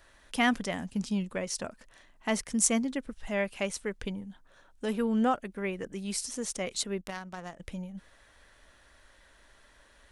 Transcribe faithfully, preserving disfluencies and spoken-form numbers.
Camperdown, continued Greystock, has consented to prepare a case for opinion, though he will not agree that the Eustace estate shall be bound by that opinion.